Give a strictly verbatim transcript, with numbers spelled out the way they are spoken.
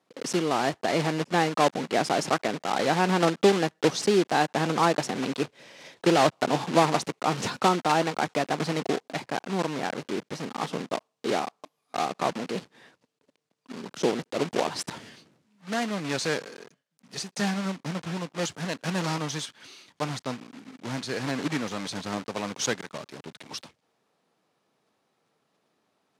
sillä, että eihän nyt näin kaupunkia saisi rakentaa. Ja hänhän on tunnettu siitä, että hän on aikaisemminkin kyllä ottanut vahvasti kantaa ennen kaikkea tämmöisen niin kuin ehkä Nurmijärvi-tyyppisen asunto- ja ä, kaupunkisuunnittelun puolesta. Näin on, ja se... Ja sitten hän on, hän on puhunut myös, hänen, hänellähän on siis vanhastaan, hän, se, hänen ydinosaamisensa on tavallaan niin kuin segregaatiotutkimusta.